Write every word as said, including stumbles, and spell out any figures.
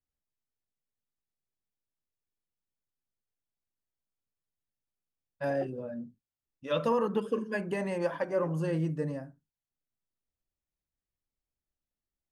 ايوه ايوه. يعتبر الدخول مجاني، حاجه رمزيه جدا يعني.